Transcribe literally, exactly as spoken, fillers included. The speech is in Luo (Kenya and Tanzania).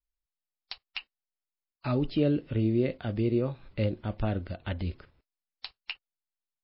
Auchiel riwie abiriyo en apar ga adek.